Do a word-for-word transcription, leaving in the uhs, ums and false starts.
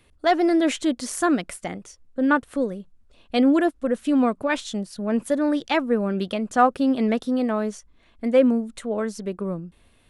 Levin understood to some extent, but not fully, and would have put a few more questions when suddenly everyone began talking and making a noise, and they moved towards the big room.